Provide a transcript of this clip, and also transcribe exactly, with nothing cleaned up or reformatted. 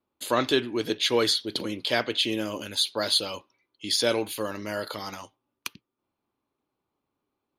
Confronted with a choice between cappuccino and espresso, he settled for an Americano.